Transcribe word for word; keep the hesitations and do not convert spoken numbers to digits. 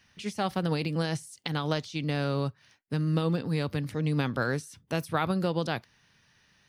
Put yourself on the waiting list and I'll let you know the moment we open for new members. That's robin goble dot com.